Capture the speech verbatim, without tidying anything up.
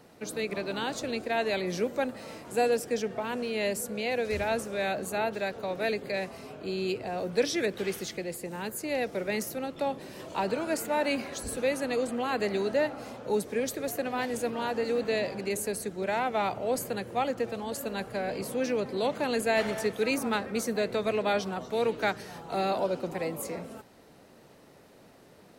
Što i gradonačelnik radi, ali i župan Zadarske županije, smjerovi razvoja Zadra kao velike i održive turističke destinacije, prvenstveno to. A druga stvari što su vezane uz mlade ljude, uz priuštivo stanovanje za mlade ljude gdje se osigurava ostanak, kvalitetan ostanak i suživot lokalne zajednice i turizma. Mislim da je to vrlo važna poruka ove konferencije.